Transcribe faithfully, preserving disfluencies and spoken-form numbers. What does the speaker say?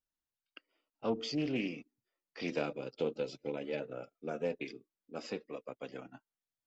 Auxili! —cridava, tota esglaiada, la dèbil, la feble papallona.